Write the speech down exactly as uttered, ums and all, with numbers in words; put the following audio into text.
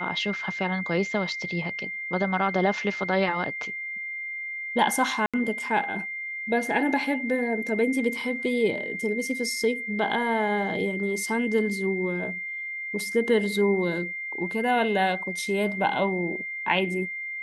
اشوفها فعلا كويسة واشتريها كده بدل ما اقعد الفلف واضيع وقتي. لا صح، عندك حق. بس انا بحب. طب انتي بتحبي تلبسي في الصيف بقى يعني ساندلز و... وسليبرز و... وكده، ولا كوتشيات بقى وعادي؟